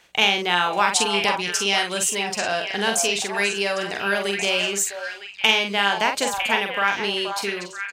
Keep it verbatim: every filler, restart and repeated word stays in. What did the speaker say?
and uh, watching E W T N, listening to uh, Annunciation Radio in the early days. And uh, that just kind of brought me to